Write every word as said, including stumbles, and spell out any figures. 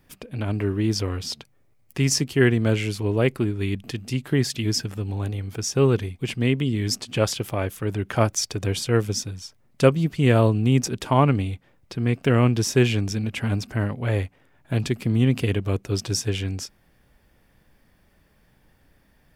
and under-resourced. These security measures will likely lead to decreased use of the Millennium facility, which may be used to justify further cuts to their services. W P L needs autonomy to make their own decisions in a transparent way and to communicate about those decisions.